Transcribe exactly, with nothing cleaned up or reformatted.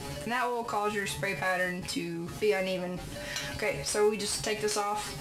and that will cause your spray pattern to be uneven. Okay, so we just take this off.